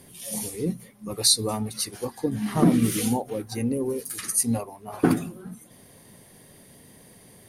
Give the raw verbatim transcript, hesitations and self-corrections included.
kure bagasobanukirwa ko nta murimo wagenewe igitsina runaka